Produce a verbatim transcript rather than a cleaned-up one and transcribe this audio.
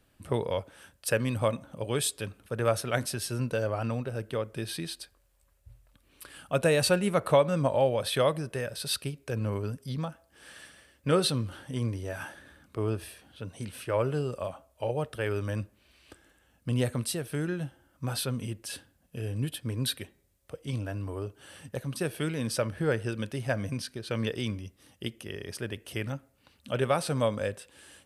på at tage min hånd og ryste den, for det var så lang tid siden, da der var nogen, der havde gjort det sidst. Og da jeg så lige var kommet mig over chokket der, så skete der noget i mig. Noget, som egentlig er både sådan helt fjollet og overdrevet, men, men jeg kom til at føle mig som et øh, nyt menneske på en eller anden måde. Jeg kom til at føle en samhørighed med det her menneske, som jeg egentlig ikke, øh, slet ikke kender. Og det var som om, at